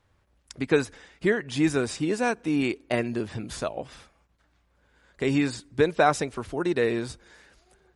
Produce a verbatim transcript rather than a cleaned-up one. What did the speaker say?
Because here, Jesus, he is at the end of himself. Okay, he's been fasting for forty days.